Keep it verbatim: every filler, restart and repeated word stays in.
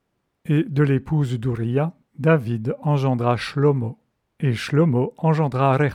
Et de l'épouse d'Uriya, David engendra Shlomo, et Shlomo engendra Recha.